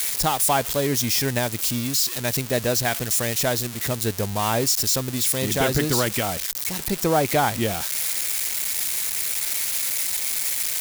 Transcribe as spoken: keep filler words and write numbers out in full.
top five players, you shouldn't have the keys, and I think that does happen in franchising. It becomes a demise to some of these franchises. You better pick the right guy. You got to pick the right guy. Yeah.